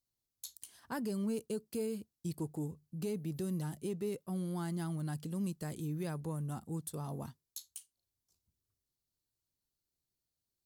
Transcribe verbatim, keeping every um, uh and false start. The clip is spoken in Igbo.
A ga-enwe oke ikuku ga-ebido na ebe ọwụwa anyanwụ na kilomita iri abụọ n'otu awa.